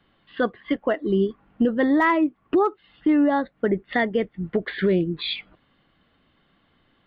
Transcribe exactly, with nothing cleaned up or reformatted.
subsequently novelized both serials for the Target Books range.